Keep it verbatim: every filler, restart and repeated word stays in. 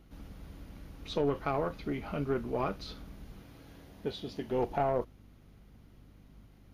Solar power, three hundred watts. This is the Go Power